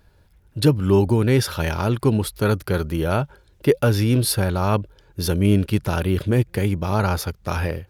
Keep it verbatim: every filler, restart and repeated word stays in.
جب لوگوں نے اس خیال کو مسترد کر دیا کہ عظیم سیلاب زمین کی تاریخ میں کئی بار آ سکتا ہے۔